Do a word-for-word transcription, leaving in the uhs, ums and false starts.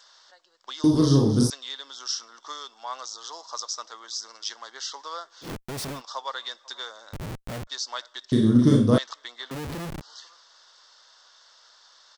Биылғы жыл біздің еліміз үшін үлкен маңызды жыл, Қазақстан тәуелсіздігінің жиырма бес жылдығы. Осыған хабар агенттігі әріптесім айтып кеткен үлкен дайындықпен келіп отыр.